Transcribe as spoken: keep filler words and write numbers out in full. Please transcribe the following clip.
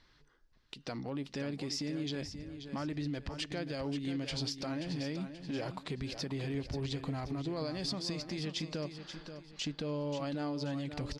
keď tam boli v tej veľkej sieni, že mali by sme počkať a uvidíme, čo sa stane, hej? Že ako keby chceli Harryho použiť ako návnadu, ale nie som si istý, že či to, či to aj naozaj niekto